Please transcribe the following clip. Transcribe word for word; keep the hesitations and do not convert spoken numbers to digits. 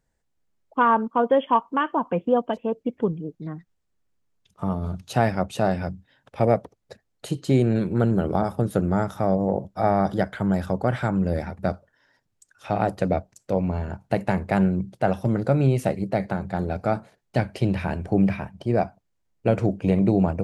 ความ culture shock มากกว่าไปเที่ยวประเทศญี่ปุ่นอีกนะอ๋อใช่ครับใช่ครับเพราะแบบที่จีนมันเหมือนว่าคนส่วนมากเขาอ่าอยากทำอะไรเขาก็ทำเลยครับแบบเขาอาจจะแบบโตมาแตกต่างกันแต่ละคนมันก็มีนิสัยที่แตกต่างกันแล้วก็จากถิ่นฐานภูมิฐานที่แบบเราถูกเลี้ยงดูมา